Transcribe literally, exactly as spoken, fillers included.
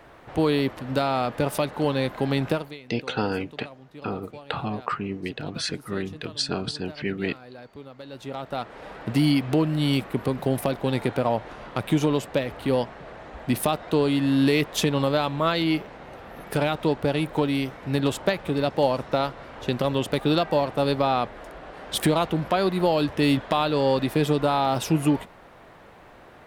Poi da, per Falcone come intervento they climbed a tall tree without securing themselves and fearing. Poi una bella girata di Bogni con Falcone che però ha chiuso lo specchio. Di fatto il Lecce non aveva mai creato pericoli nello specchio della porta, centrando lo specchio della porta, aveva sfiorato un paio di volte il palo difeso da Suzuki.